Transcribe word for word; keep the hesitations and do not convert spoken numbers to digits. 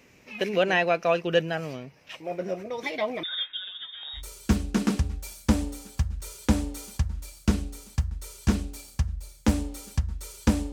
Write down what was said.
Tính bữa nay qua coi cô Đinh anh mà. Mà bình thường cũng đâu thấy đâu nhầm.